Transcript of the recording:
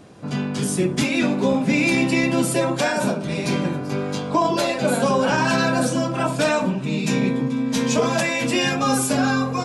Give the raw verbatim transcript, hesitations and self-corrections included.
Recebi o convite do seu casamento, com letras douradas no troféu bonito. Chorei de emoção.